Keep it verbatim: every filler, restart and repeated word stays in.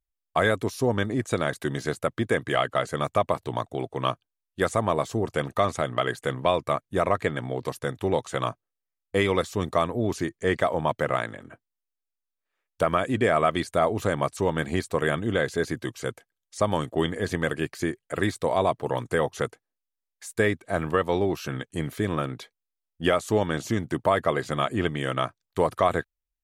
Ajatus Suomen itsenäistymisestä pitempiaikaisena tapahtumakulkuna ja samalla suurten kansainvälisten valta- ja rakennemuutosten tuloksena ei ole suinkaan uusi eikä omaperäinen. Tämä idea lävistää useimmat Suomen historian yleisesitykset, samoin kuin esimerkiksi Risto Alapuron teokset State and Revolution in Finland ja Suomen synty paikallisena ilmiönä tuhatkahdeksansataakolmekymmentä